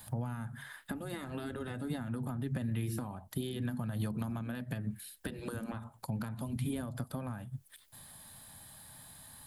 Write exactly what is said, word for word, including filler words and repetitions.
เพราะว่าทำทุกอย่างเลยดูแลทุกอย่างด้วยความที่เป็นรีสอร์ทที่นครนายกเนาะมันไม่ได้เป็นเป็นเมืองหลักของการท่องเที่ยวสักเท่าไหร่